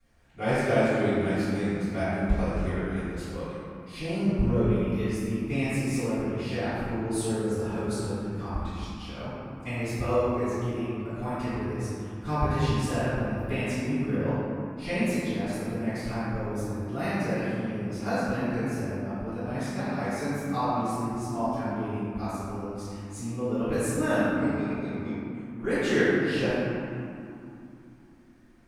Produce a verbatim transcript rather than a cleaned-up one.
Nice guys doing nice things back in play here in this book. Shane Brody is the fancy celebrity chef who will serve as the host of the competition show. And as Bo is getting acquainted with his competition setup and the fancy new grill, Shane suggests that the next time Bo is in Atlanta, he and his husband could set him up with a nice guy, since obviously the small town dating possibilities seem a little bit slim. Richard, chef